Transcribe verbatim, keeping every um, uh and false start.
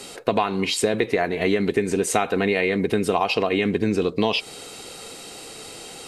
طبعا مش ثابت، يعني ايام بتنزل الساعه تمانية، ايام بتنزل عشرة، ايام بتنزل اتناشر.